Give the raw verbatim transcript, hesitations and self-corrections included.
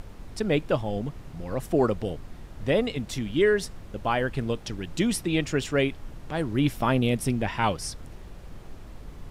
to make the home more affordable. Then, in two years, the buyer can look to reduce the interest rate by refinancing the house.